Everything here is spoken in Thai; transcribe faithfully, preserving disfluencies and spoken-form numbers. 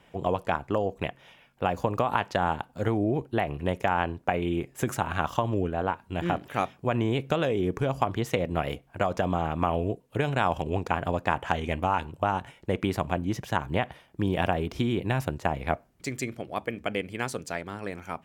อวกาศโลกเนี่ยหลายคนก็อาจจะรู้แหล่งในการไปศึกษาหาข้อมูลแล้วล่ะนะครับวันนี้ก็เลยเพื่อความพิเศษหน่อยเราจะมาเมาเรื่องราวของวงการอวกาศไทยกันบ้างว่าในปีสองพันยี่สิบสามเนี่ยมีอะไรที่น่าสนใจครับจริงๆผมว่าเป็นประเด็นที่น่าสนใจมากเลยนะครับ